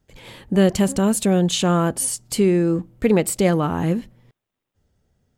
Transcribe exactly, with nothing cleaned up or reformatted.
the testosterone shots to pretty much stay alive.